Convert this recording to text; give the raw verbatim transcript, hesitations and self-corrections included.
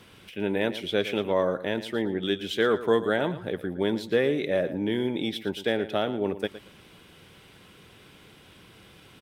and answer session of our Answering Religious Error program every Wednesday at noon Eastern Standard Time. We want to thank